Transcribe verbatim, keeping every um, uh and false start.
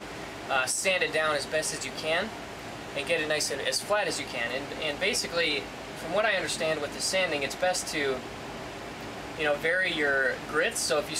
uh, sand it down as best as you can and get it nice and as flat as you can. And, and basically, from what I understand with the sanding, it's best to, you know, vary your grits. So if you